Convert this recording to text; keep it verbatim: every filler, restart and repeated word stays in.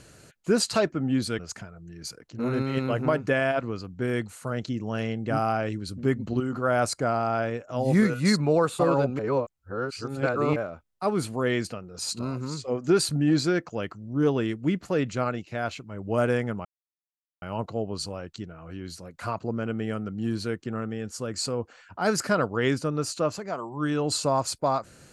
this type of music is kind of music. You know what mm-hmm. I mean? Like my dad was a big Frankie Lane guy. He was a big bluegrass guy. Elvis, you you more so than me. Yeah. I was raised on this stuff. Mm-hmm. So this music, like really, we played Johnny Cash at my wedding, and my my uncle was like, you know, he was like complimenting me on the music. You know what I mean? It's like, so I was kind of raised on this stuff. So I got a real soft spot